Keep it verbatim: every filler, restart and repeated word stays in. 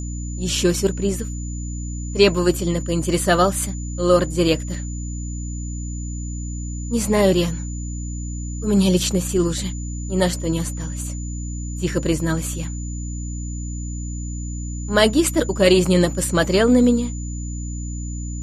Еще сюрпризов? Требовательно поинтересовался лорд-директор. Не знаю, Риан. У меня лично сил уже ни на что не осталось, тихо призналась я. Магистр укоризненно посмотрел на меня